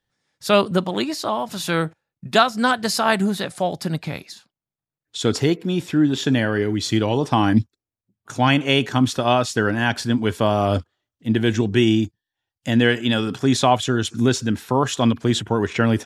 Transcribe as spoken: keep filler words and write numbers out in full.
So the police officer does not decide who's at fault in a case. So take me through the scenario. We see it all the time. Client A comes to us. They're in an accident with uh, individual B. And they're, you know, the police officers listed them first on the police report, which generally